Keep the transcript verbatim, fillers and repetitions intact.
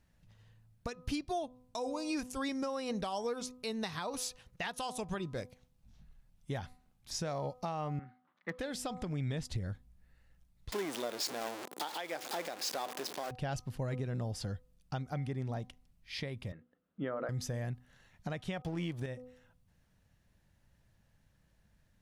But people owing you three million dollars in the house, that's also pretty big. Yeah. So um, if there's something we missed here, please let us know. I, I got I got to stop this podcast before I get an ulcer. I'm I'm getting like shaken. You know what I'm saying? And I can't believe that